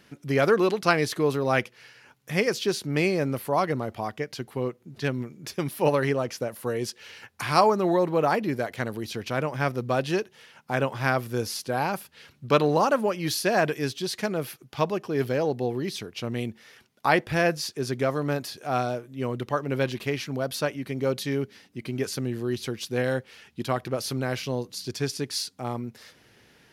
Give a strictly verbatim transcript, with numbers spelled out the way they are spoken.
The other little tiny schools are like, hey, it's just me and the frog in my pocket, to quote Tim Tim Fuller. He likes that phrase. How in the world would I do that kind of research? I don't have the budget. I don't have the staff. But a lot of what you said is just kind of publicly available research. I mean, I P E D S is a government, uh, you know, Department of Education website you can go to. You can get some of your research there. You talked about some national statistics. Um,